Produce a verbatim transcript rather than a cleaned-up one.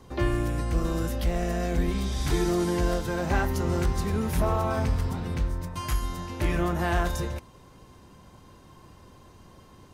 We both carry. You don't ever have to look too far. You don't have to